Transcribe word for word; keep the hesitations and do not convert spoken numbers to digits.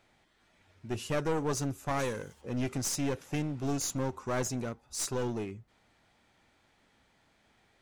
The heather was on fire, and you can see a thin blue smoke rising up slowly.